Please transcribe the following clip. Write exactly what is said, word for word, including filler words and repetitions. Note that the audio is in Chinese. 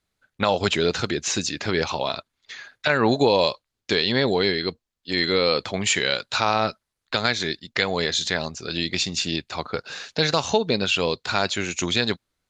那我会觉得特别刺激，特别好玩。但如果对，因为我有一个有一个同学，他刚开始跟我也是这样子的，就一个星期逃课，但是到后边的时候，他就是逐渐就